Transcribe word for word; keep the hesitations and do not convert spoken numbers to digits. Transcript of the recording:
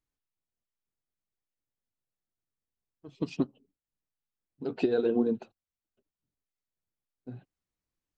اوكي، يلا قول انت.